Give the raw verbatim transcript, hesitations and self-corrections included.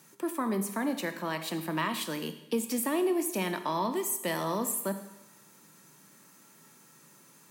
Performance furniture collection from Ashley is designed to withstand all the spills, slip,